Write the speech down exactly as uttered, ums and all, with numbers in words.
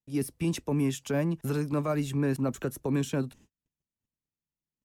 jest pięć pomieszczeń. Zrezygnowaliśmy na przykład z pomieszczenia